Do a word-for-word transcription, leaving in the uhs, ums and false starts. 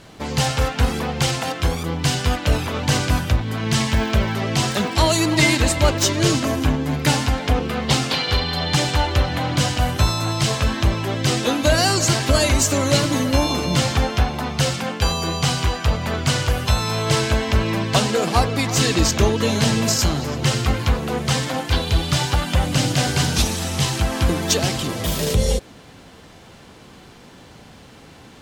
Jackie.